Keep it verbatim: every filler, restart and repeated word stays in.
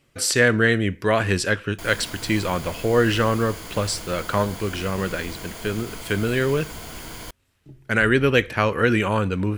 Sam Raimi brought his expertise on the horror genre plus the comic book genre that he's been familiar with. And I really liked how early on the movie